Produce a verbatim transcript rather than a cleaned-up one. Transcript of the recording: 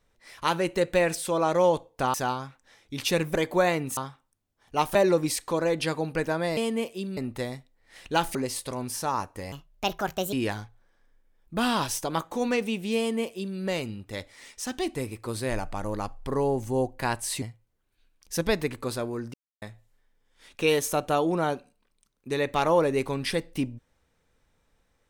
Avete perso la rotta? Il cervrequenza? La fello vi scorreggia completamente? Viene in mente? La f- le stronzate? Per cortesia. Basta, ma come vi viene in mente? Sapete che cos'è la parola provocazione? Sapete che cosa vuol dire? Che è stata una delle parole, dei concetti